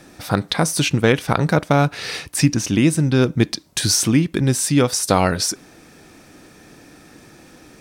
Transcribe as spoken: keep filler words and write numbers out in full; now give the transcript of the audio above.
fantastischen Welt verankert war, zieht es Lesende mit To Sleep in a Sea of Stars.